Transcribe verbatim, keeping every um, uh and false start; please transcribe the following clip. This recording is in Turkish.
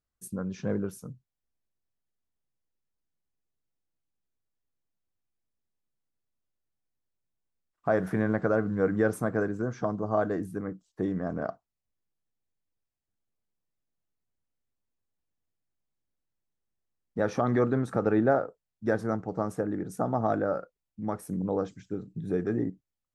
düşünebilirsin. Hayır, finaline kadar bilmiyorum. Yarısına kadar izledim. Şu anda hala izlemekteyim yani. Ya şu an gördüğümüz kadarıyla gerçekten potansiyelli birisi ama hala maksimumuna ulaşmış düzeyde değil.